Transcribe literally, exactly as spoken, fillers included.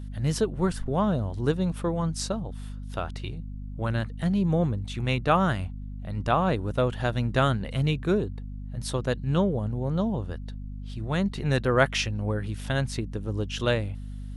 And is it worthwhile living for oneself, thought he, when at any moment you may die, and die without having done any good, and so that no one will know of it? He went in the direction where he fancied the village lay.